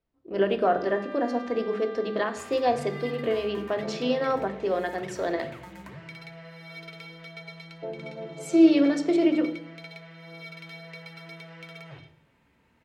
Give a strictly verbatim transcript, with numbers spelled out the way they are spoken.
Me lo ricordo, era tipo una sorta di gufetto di plastica e se tu gli premevi il pancino partiva una canzone. Sì, una specie di giu